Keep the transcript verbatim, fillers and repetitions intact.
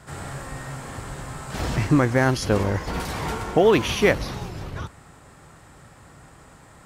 And my van's still there. Holy shit!